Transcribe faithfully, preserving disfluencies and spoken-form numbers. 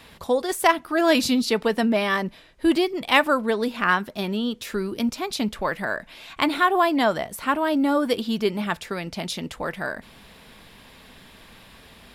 cul-de-sac relationship with a man who didn't ever really have any true intention toward her. And how do I know this? How do I know that he didn't have true intention toward her?